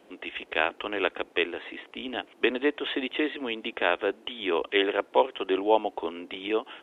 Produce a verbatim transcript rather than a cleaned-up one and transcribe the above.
Pontificato nella Cappella Sistina, Benedetto sedicesimo indicava Dio e il rapporto dell'uomo con Dio